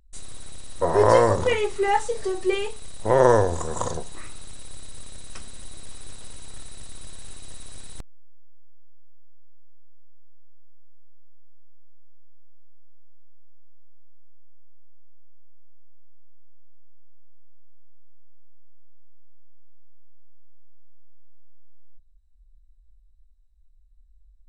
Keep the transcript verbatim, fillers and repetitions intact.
Peux-tu couper les fleurs, s'il te plaît?